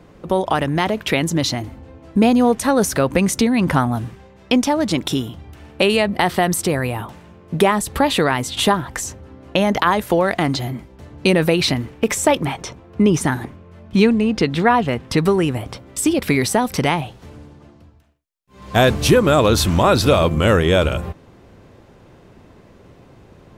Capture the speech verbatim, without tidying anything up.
automatic transmission, manual telescoping steering column, intelligent key, A M F M stereo, gas pressurized shocks, and I four engine. Innovation, excitement, Nissan. You need to drive it to believe it. See it for yourself today. At Jim Ellis Mazda of Marietta.